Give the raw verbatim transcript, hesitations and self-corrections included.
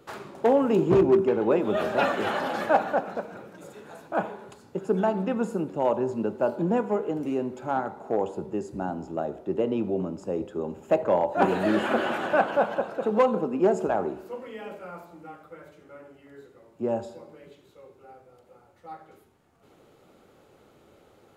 Only he would get away with it. It's a magnificent thought, isn't it, that never in the entire course of this man's life did any woman say to him, feck off, you're a nuisance. It's a wonderful thing. Yes, Larry? Somebody else asked him that question many years ago. Yes. What makes you so blah, blah, blah, attractive?